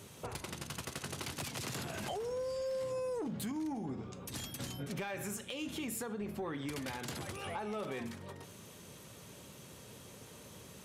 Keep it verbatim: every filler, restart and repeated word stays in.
Oh, dude. Guys, this A K seventy-four U, man. I love it.